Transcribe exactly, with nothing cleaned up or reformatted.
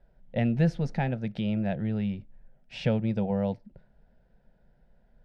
And this was kind of the game that really showed me the world.